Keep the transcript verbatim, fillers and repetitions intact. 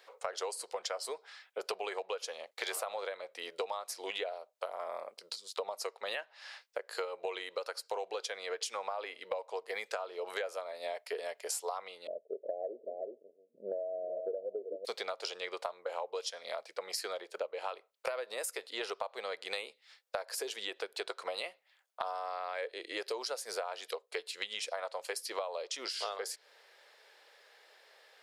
fakt, že odstupom času, že to boli ich oblečenia. Keďže samozrejme tí domáci ľudia tá, tí z domáceho kmeňa, tak boli iba tak sporo oblečení, väčšinou mali iba okolo genitálií obviazané nejaké, nejaké slamy, nejaké trávy, trávy. Ty na to, že niekto tam beha oblečený a títo misionári teda behali. Práve dnes, keď ideš do Papui Novej Guinei, tak chceš vidieť tieto kmene a je to úžasný zážitok, keď vidíš aj na tom festivale, či už festival